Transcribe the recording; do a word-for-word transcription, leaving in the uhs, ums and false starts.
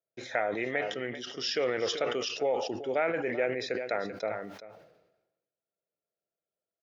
I radicali mettono in discussione lo status quo culturale degli anni settanta.